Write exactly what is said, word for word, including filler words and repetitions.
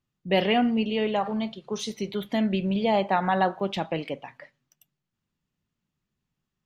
Berrehun milioi lagunek ikusi zituzten bi mila eta hamalauko txapelketak.